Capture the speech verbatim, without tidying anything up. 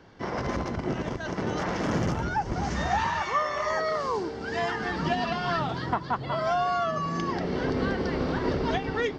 Henry!